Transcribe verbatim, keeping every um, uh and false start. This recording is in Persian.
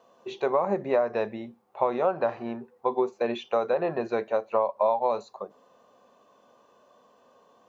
اشتباه بی‌ادبی پایان دهیم و گسترش دادن نزاکت را آغاز کنیم.